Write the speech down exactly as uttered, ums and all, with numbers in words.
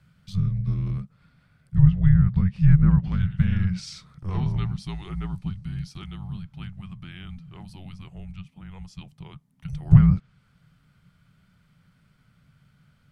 and uh, it was weird. Like, he had never played bass. I was um, never someone. I never played bass. I never really played with a band. I was always at home just playing on my self-taught guitar. With